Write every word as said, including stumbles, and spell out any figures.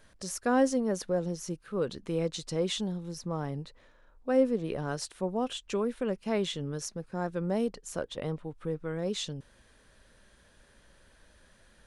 Disguising as well as he could the agitation of his mind, Waverley asked for what joyful occasion Miss Mac Ivor made such ample preparation.